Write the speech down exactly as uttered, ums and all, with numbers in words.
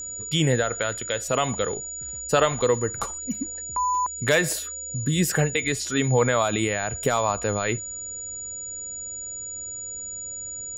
तीन हजार पे आ चुका है। शर्म करो, शर्म करो बिटकॉइन। गाइस बीस घंटे की स्ट्रीम होने वाली है यार, क्या बात है भाई।